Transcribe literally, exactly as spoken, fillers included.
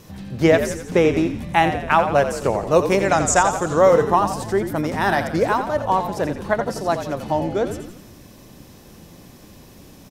Gifts, Baby, and Outlet Store. Located on Southford Road across the street from the Annex, the Outlet offers an incredible selection of home goods,